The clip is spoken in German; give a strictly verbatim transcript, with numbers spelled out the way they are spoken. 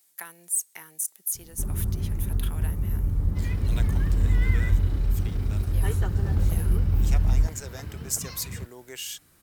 ganz ernst. Bezieh das auf dich und vertraue deinem Herrn. Und dann kommt der innere Frieden dann. Ja. Ja. Ich habe eingangs erwähnt, du bist ja psychologisch